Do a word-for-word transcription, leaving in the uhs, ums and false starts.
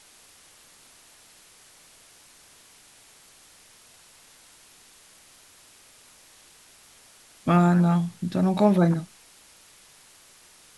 Ah, não. Então não convém, não.